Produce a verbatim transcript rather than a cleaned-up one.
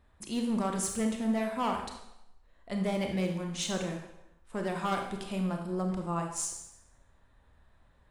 It even got a splinter in their heart, and then it made one shudder, for their heart became like a lump of ice.